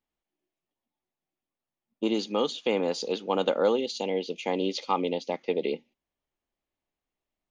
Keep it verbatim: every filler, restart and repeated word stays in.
It is most famous as one of the earliest centers of Chinese Communist activity.